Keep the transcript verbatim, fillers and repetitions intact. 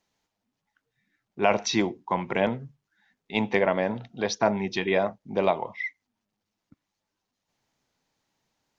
L'arxiu comprèn íntegrament l'estat nigerià de Lagos.